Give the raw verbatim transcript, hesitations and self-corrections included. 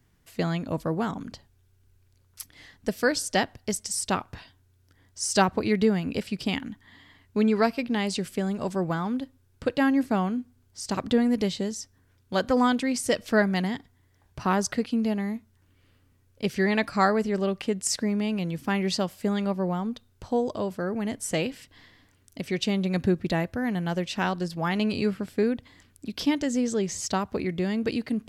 feeling overwhelmed. The first step is to stop. Stop what you're doing if you can. When you recognize you're feeling overwhelmed, put down your phone, stop doing the dishes, let the laundry sit for a minute, pause cooking dinner. If you're in a car with your little kids screaming and you find yourself feeling overwhelmed, pull over when it's safe. If you're changing a poopy diaper and another child is whining at you for food, you can't as easily stop what you're doing, but you can